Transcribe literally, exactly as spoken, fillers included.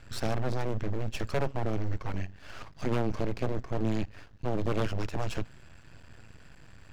سربازان ببینید چه کار قراری میکنه. آیا اون کاری که میکنه مورد رغبت ما